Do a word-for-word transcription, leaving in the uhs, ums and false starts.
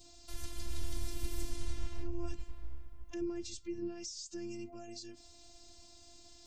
What? That might just be the nicest thing anybody's ever